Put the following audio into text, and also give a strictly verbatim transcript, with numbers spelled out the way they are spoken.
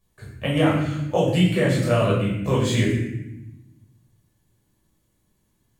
En ja, ook die kerncentrale die produceert